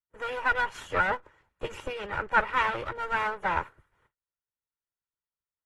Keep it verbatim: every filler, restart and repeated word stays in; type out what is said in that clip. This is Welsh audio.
Ddiharasio, ei llun yn parhau yn y wal dda.